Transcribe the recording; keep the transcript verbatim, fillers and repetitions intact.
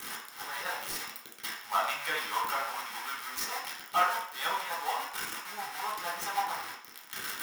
মালিকগাই ইয়ৰ কাৰ মোৰ গুগল কৰিছে আৰু তেওঁ দিয়া বল মোৰ মূৰত লাগি যাব পাৰে